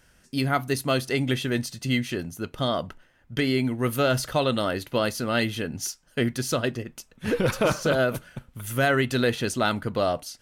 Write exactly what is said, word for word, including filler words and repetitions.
You have this most English of institutions, the pub, being reverse colonised by some Asians who decided to serve very delicious lamb kebabs.